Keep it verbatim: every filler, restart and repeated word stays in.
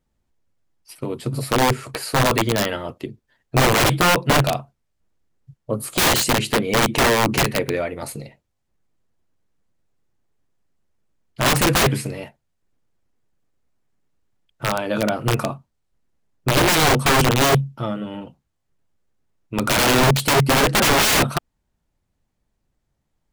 そう、ちょっとそういう服装はできないなっていう。でも割と、なんか、お付き合いしてる人に影響を受けるタイプではありますね。合わせるタイプですね。はい。だから、なんか、まあ今の彼女に、あの、まあ、柄を着てって言われたら、